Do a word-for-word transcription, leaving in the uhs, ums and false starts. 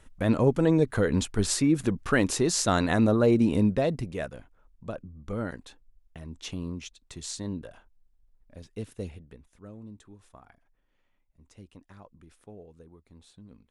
and opening the curtains, perceived the prince, his son, and the lady in bed together, but burnt and changed to cinder, as if they had been thrown into a fire and taken out before they were consumed.